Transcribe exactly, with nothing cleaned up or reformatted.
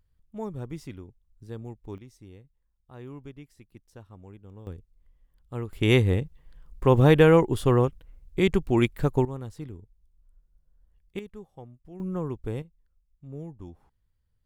মই ভাবিছিলোঁ যে মোৰ পলিচীয়ে আয়ুৰ্বেদিক চিকিৎসা সামৰি নলয় আৰু সেয়েহে প্ৰভাইডাৰৰ ওচৰত এইটো পৰীক্ষা কৰোৱা নাছিলোঁ। এইটো সম্পূৰ্ণৰূপে মোৰ দোষ।